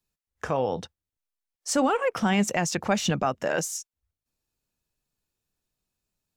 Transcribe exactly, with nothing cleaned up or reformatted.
cold. So one of my clients asked a question about this.